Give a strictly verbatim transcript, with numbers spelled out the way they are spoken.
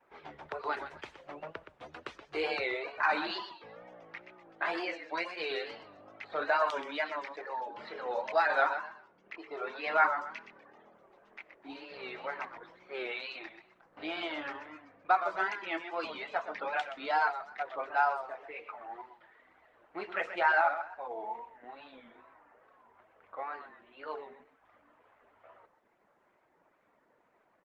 Pues bueno, eh, ahí, ahí después el soldado boliviano se lo, se lo guarda y se lo lleva. Y bueno, pues eh, eh, va pasando el tiempo y esa fotografía al soldado se hace como muy preciada o muy, ¿cómo les digo?